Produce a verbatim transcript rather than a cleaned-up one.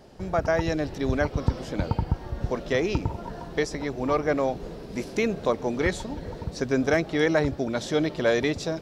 Batalla en el Tribunal Constitucional, porque ahí, pese a que es un órgano distinto al Congreso, se tendrán que ver las impugnaciones que la derecha